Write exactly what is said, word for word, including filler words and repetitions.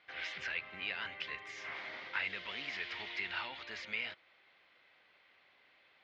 Es zeigten ihr Antlitz. Eine Brise trug den Hauch des Meeres.